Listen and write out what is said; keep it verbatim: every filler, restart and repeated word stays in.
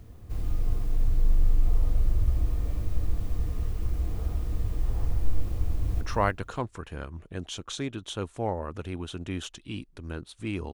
I tried to comfort him, and succeeded so far that he was induced to eat the minced veal.